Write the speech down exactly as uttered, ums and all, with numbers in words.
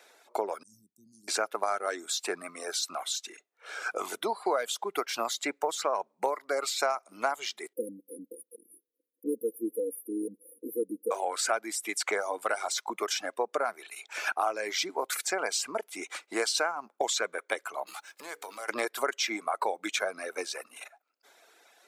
Kolo zatvárajú steny miestnosti. V duchu aj v skutočnosti poslal Bordersa navždy. Nepočítal s tým, že by toho sadistického vraha skutočne popravili, ale život v cele smrti je sám o sebe peklom, nepomerne tvrdším ako obyčajné väzenie.